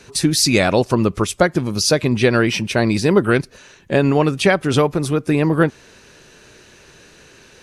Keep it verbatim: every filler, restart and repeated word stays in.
to Seattle from the perspective of a second-generation Chinese immigrant, and one of the chapters opens with the immigrant